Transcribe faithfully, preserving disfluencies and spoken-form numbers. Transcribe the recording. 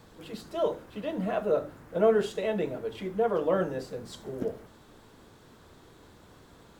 But she still, she didn't have a, an understanding of it. She'd never learned this in school.